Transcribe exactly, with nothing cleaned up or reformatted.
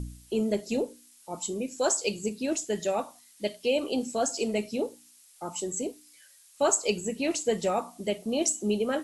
in the queue. Option B, first executes the job that came in first in the queue. Option C, first executes the job that needs minimal